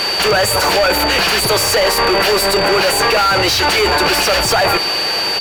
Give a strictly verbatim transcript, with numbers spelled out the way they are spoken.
Du hast Rolf, bist doch selbstbewusst, obwohl das gar nicht geht. Du bist verzweifelt.